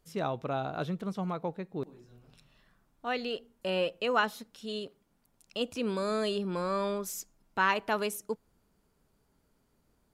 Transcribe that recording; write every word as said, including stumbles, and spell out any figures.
para a gente transformar qualquer coisa? Olha, é, eu acho que entre mãe, irmãos, pai, talvez o